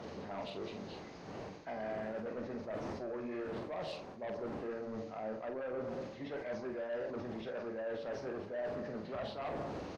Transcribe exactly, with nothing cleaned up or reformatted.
in house versions. And I've been listening for about four years plus. Love LinkedIn. I, I wear a t-shirt every day, LinkedIn t-shirt every day, so I feel it's bad to dress up.